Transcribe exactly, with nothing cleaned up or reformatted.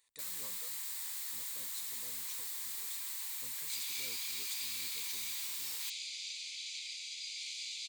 Down yonder, on the flanks of the long chalk hills, one traces the road by which they made their journey to the war.